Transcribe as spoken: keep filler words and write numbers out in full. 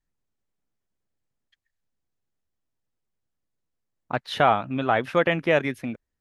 अच्छा, मैं live show attend किया अरिजीत सिंह